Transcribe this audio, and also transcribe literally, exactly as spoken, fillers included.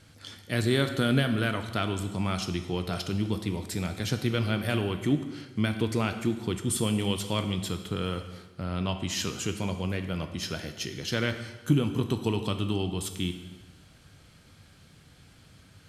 Ezért nem leraktározzuk a második oltást a nyugati vakcinák esetében, hanem eloltjuk, mert ott látjuk, hogy huszonnyolc harmincöt nap is, sőt van, ahol negyven nap is lehetséges. Erre külön protokollokat dolgoz ki